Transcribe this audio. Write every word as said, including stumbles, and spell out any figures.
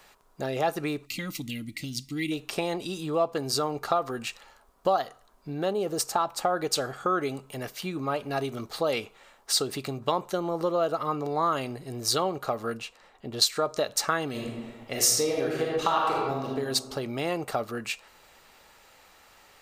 Now you have to be careful there because Brady can eat you up in zone coverage, but many of his top targets are hurting and a few might not even play. So if you can bump them a little on the line in zone coverage and disrupt that timing and stay in their hip pocket when the Bears play man coverage,